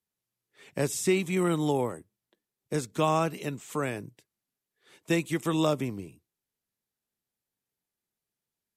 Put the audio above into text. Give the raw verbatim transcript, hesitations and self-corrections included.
as Savior and Lord, as God and friend. Thank you for loving me.